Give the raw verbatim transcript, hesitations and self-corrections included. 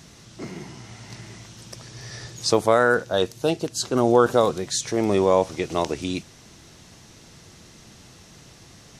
So far, I think it's going to work out extremely well for getting all the heat.